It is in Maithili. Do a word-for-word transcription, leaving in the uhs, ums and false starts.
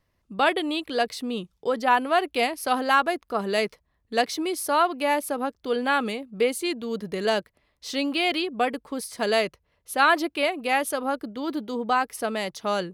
बड्ड नीक लक्ष्मी, ओ जानवरकेँ सहलाबैत कहलथि, लक्ष्मी सब गाय सभक तुलनामे बेसी दूध देलक। शृंगेरी बड्ड खुश छलथि। साँझकेँ गायसभक दूध दूहबाक समय छल।